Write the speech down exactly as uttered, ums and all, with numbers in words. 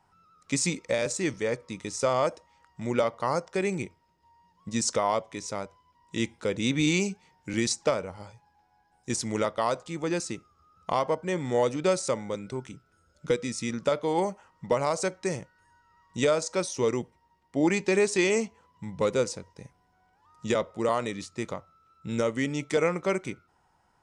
किसी ऐसे व्यक्ति के साथ मुलाकात करेंगे जिसका आपके साथ एक करीबी रिश्ता रहा है। इस मुलाकात की वजह से आप अपने मौजूदा संबंधों की गतिशीलता को बढ़ा सकते हैं या इसका स्वरूप पूरी तरह से बदल सकते हैं, या पुराने रिश्ते का नवीनीकरण करके